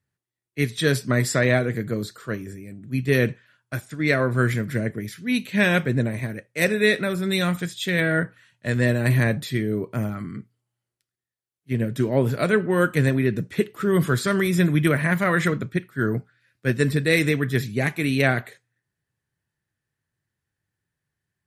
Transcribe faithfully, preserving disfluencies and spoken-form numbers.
it's just my sciatica goes crazy. And we did a three hour version of Drag Race Recap, and then I had to edit it and I was in the office chair, and then I had to, um, you know, do all this other work. And then we did the pit crew. And for some reason we do a half hour show with the pit crew, but then today they were just yakety yak